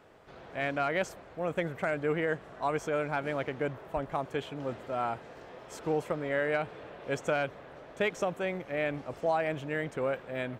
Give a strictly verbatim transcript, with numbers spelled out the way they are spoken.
And uh, I guess one of the things we're trying to do here, obviously other than having like a good fun competition with uh, schools from the area, is to take something and apply engineering to it and